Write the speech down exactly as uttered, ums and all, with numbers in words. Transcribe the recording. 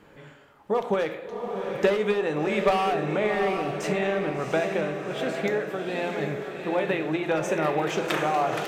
Real quick, David and Levi and Mary and Tim and Rebecca, let's just hear it for them and the way they lead us in our worship to God.